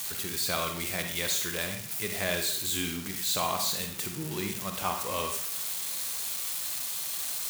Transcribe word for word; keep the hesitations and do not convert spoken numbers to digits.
to the salad we had yesterday. It has zug sauce and tabbouleh on top of